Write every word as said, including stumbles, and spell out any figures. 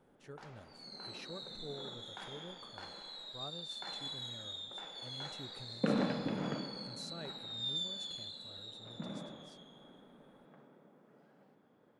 Sure enough, a short pole with a four-wheel cart brought us to the Narrows and into Kaminsky, in sight of numerous campfires in the distance.